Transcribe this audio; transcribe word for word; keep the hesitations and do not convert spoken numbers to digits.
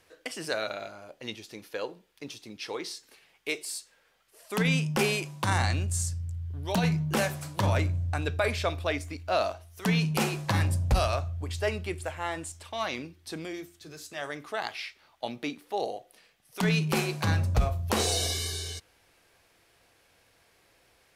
This is a, an interesting fill, interesting choice. It's three E and right, left, right, and the bass drum plays the uh. Three E and uh, which then gives the hands time to move to the snare and crash on beat four. Three E and uh, four.